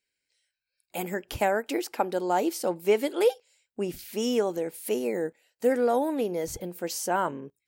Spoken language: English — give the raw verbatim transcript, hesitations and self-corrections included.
And her characters come to life so vividly, we feel their fear, their loneliness, and for some,